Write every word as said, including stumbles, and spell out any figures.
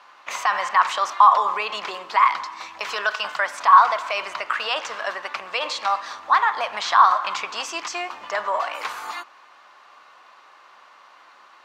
Summer's nuptials are already being planned. If you're looking for a style that favors the creative over the conventional, why not let Michelle introduce you to DuBois?